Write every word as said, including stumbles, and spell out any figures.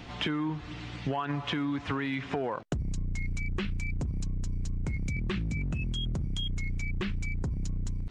two, one, two, three, four.